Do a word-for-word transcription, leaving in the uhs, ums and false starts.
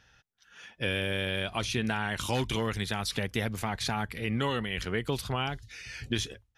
Uh, als je naar grotere organisaties kijkt, die hebben vaak zaken enorm ingewikkeld gemaakt. Dus